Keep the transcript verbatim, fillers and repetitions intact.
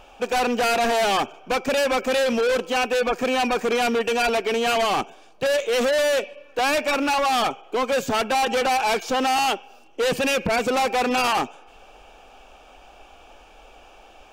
ਕਰਨ ਜਾ ਰਹੇ ਆ। ਵੱਖਰੇ ਵੱਖਰੇ ਮੋਰਚਿਆਂ ਤੇ ਵੱਖਰੀਆਂ ਵੱਖਰੀਆਂ ਮੀਟਿੰਗਾਂ ਲੱਗਣੀਆਂ ਵਾ ਤੇ ਇਹ तय करना वा क्योंकि साडा जिहड़ा एक्शन आ इसने फैसला करना